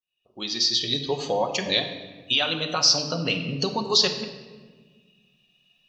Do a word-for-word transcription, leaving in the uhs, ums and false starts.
O exercício ele entrou forte, né? E a alimentação também. Então, quando você